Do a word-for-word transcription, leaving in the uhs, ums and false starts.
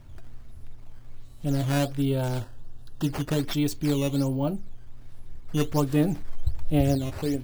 and I have the uh, Digitech G S B eleven oh one here plugged in, and I'll show you